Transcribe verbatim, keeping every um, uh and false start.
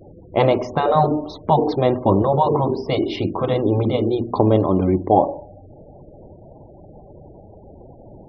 An external spokesman for Noble Group said she couldn't immediately comment on the report.